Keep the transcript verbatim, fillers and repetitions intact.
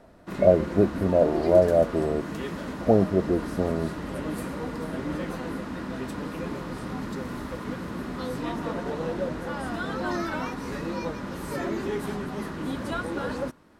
As Vic came out right afterwards, pointing to the big scene.